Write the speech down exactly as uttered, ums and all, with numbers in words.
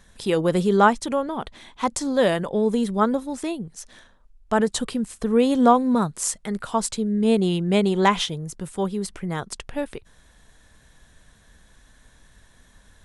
Kyo, whether he liked it or not, had to learn all these wonderful things. But it took him three long months and cost him many, many lashings before he was pronounced perfect.